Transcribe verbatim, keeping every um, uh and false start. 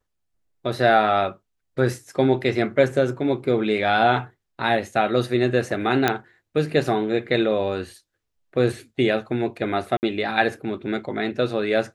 O sea, pues como que siempre estás como que obligada a estar los fines de semana, pues que son de que los, pues días como que más familiares, como tú me comentas, o días